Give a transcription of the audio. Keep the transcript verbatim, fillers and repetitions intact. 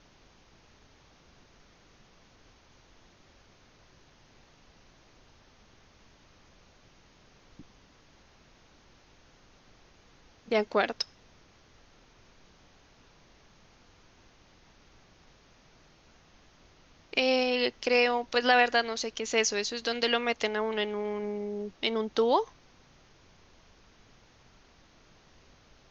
De acuerdo. Eh, creo, pues la verdad no sé qué es eso. Eso es donde lo meten a uno en un, en un tubo.